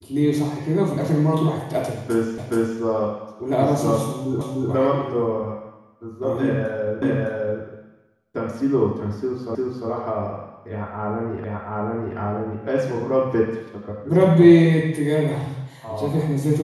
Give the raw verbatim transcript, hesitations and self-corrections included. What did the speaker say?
ليه صح كده، وفي الاخر مراته راحت اتقتلت بس بالظبط ولقى راسها في بالظبط. صندوق صندوق ده عادي. برضه بالظبط. رهيب. آه، تمثيله تمثيله تمثيله صراحة يعني عالمي، يعني عالمي عالمي. اسمه براد بيت افتكرت، اسمه براد براد بيت. بيت جدع. شايف اه. احنا ازاي